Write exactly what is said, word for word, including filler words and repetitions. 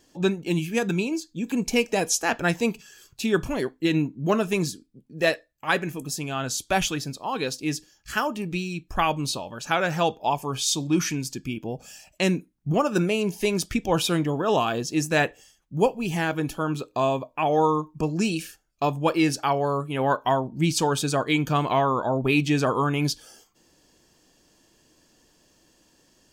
then and if you have the means, you can take that step. And I think, to your point, in one of the things that I've been focusing on, especially since August, is how to be problem solvers, how to help offer solutions to people. And one of the main things people are starting to realize is that what we have in terms of our belief of what is our, you know, our, our resources, our income, our, our wages, our earnings,